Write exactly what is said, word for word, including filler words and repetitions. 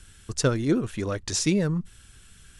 We'll tell you if you like to see him.